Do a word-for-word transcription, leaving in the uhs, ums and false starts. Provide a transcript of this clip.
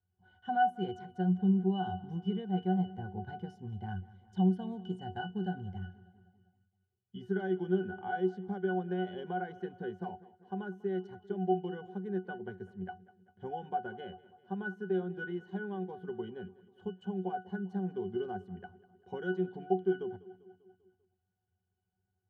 하마스의 작전 본부와 무기를 발견했다고 밝혔습니다. 정성욱 기자가 보도합니다. 이스라엘군은 알시파 병원 내 엠알아이 센터에서 하마스의 작전 본부를 확인했다고 밝혔습니다. 병원 바닥에 하마스 대원들이 사용한 것으로 보이는 소총과 탄창도 늘어났습니다. 버려진 군복들도